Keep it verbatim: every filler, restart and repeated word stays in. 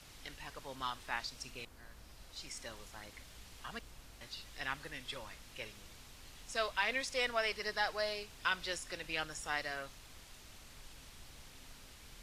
impeccable mom fashions he gave her, she still was like, I'm a bitch, and I'm going to enjoy getting you. So I understand why they did it that way. I'm just going to be on the side of,